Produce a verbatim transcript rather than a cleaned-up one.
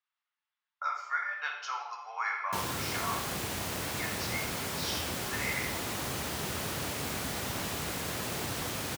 A friend had told the boy about the shop. Yet he was there.